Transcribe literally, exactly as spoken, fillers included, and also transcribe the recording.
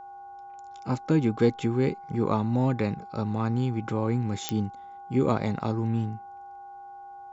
after you graduate you are more than A money withdrawing machine you are an alumni